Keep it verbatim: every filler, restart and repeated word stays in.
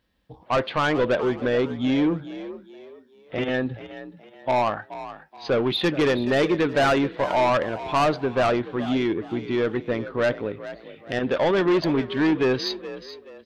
our triangle that we've made, U and R. So we should get a negative value for R and a positive value for U if we do everything correctly. And the only reason we drew this